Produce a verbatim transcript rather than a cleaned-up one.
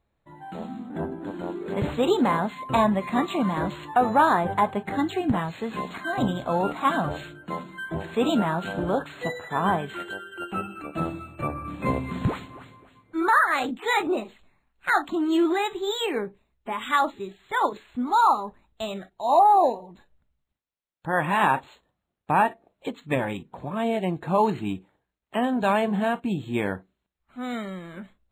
The city mouse and the country mouse arrive at the country mouse's tiny old house. City Mouse looks surprised. My goodness! How can you live here? The house is so small and old. Perhaps, but it's very quiet and cozy, and I am happy here. Hmm.